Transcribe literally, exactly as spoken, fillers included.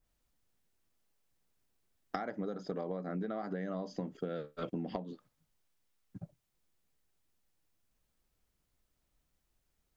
عارف مدارس الرهبات، عندنا واحدة هنا أصلا في في المحافظة.